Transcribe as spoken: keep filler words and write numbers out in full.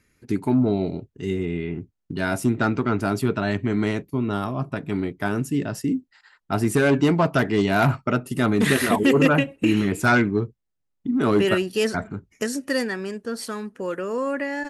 Estoy como eh, ya sin tanto cansancio, otra vez me meto, nado hasta que me canse y así. Así se da el tiempo hasta que ya prácticamente me aburra y me salgo y me voy Pero para ¿y qué es, casa. esos entrenamientos son por hora